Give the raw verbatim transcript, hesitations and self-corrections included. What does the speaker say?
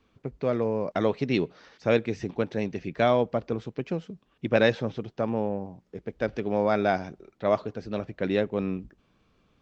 respecto a lo, a los objetivos, saber que se encuentran identificados parte de los sospechosos, y para eso nosotros estamos expectantes cómo va el trabajo que está haciendo la Fiscalía con